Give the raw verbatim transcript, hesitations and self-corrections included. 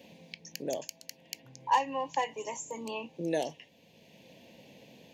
No. I'm more fabulous than you. No.